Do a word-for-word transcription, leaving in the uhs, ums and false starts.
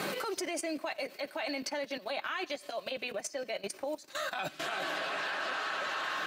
come to this in quite a, quite an intelligent way. I just thought maybe we're still getting his post.